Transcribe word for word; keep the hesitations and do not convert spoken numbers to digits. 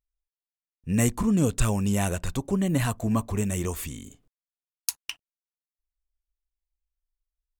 Naikuru nĩyo taũni ya gatatũ kũneneha kuma kũrĩ Nairobi.